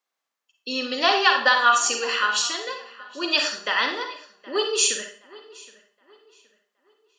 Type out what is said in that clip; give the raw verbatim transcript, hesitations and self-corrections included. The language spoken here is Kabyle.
Yemla-aɣ-d aɣersiw iḥercen, win ixeddɛen, win icebḥen.